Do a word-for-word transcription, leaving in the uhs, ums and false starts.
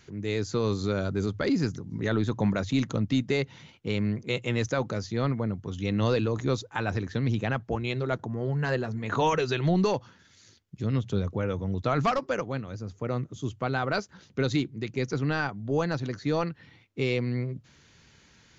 de esos, uh, de esos países. Ya lo hizo con Brasil, con Tite. Eh, en esta ocasión, bueno, pues llenó de elogios a la selección mexicana, poniéndola como una de las mejores del mundo. Yo no estoy de acuerdo con Gustavo Alfaro, pero bueno, esas fueron sus palabras. Pero sí, de que esta es una buena selección, eh,